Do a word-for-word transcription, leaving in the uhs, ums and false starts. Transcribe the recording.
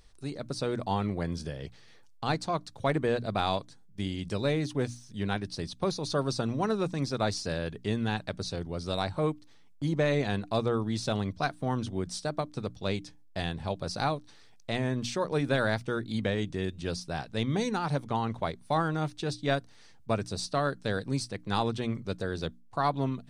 The episode on Wednesday, I talked quite a bit about the delays with United States Postal Service, and one of the things that I said in that episode was that I hoped eBay and other reselling platforms would step up to the plate and help us out, and shortly thereafter, eBay did just that. They may not have gone quite far enough just yet, but it's a start. They're at least acknowledging that there is a problem